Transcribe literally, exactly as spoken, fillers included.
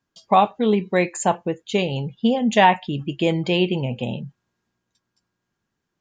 Properly breaks up with Jane, he and Jackie begin dating again.